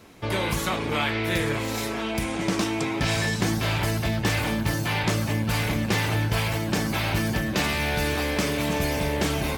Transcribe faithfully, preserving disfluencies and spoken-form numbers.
Goes something like this.